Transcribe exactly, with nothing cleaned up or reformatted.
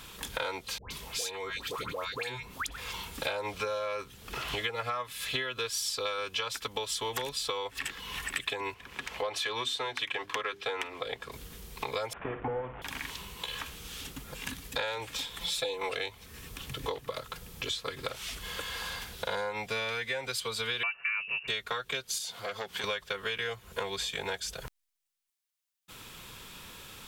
and same way to the back in. And uh, you're gonna have here this uh, adjustable swivel, so you can, once you loosen it, you can put it in like landscape mode, and same way to go back, just like that. And uh, again, this was a video of car kits. I hope you liked that video, and we'll see you next time.